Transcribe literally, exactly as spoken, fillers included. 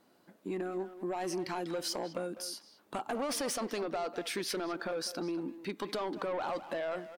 You know, rising tide lifts all boats. But I will say something about the true Sonoma Coast. I mean, people don't go out there